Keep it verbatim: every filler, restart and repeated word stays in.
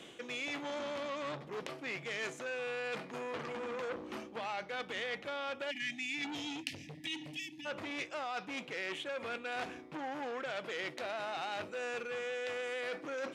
ನೀವು ಪೃಥ್ವಿಗೆ ಸದ್ಗುರು ವಾಗಬೇಕಾದರೆ ನೀವು ಪಿತೃಪತಿ ಆದಿಕೇಶವನ ಕೂಡಬೇಕಾದರೆ